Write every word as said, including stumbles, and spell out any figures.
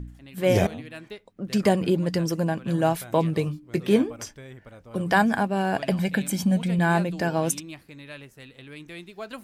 Ja. Die dann eben mit dem sogenannten Love-Bombing beginnt und dann aber entwickelt sich eine Dynamik daraus.